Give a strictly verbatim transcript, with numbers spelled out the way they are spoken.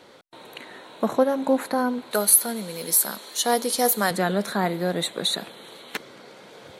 با خودم گفتم داستانی می نویسم. شاید یکی از مجلات خریدارش باشه.